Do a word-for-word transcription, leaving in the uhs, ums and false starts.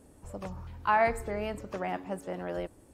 Our experience with the ramp has been really